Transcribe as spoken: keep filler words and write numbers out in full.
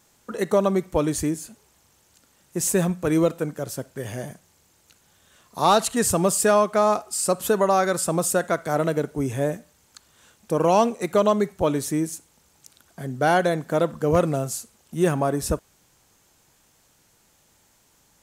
Economic policies, इससे हम परिवर्तन कर सकते हैं। आज की समस्याओं का सबसे बड़ा अगर समस्या का कारण अगर कोई है तो wrong economic policies and bad and corrupt governance, ये हमारी सब